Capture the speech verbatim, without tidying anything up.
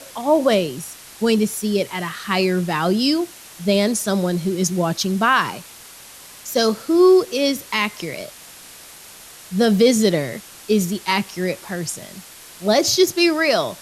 always going to see it at a higher value than someone who is watching by. So who is accurate? The visitor is the accurate person. Let's just be real.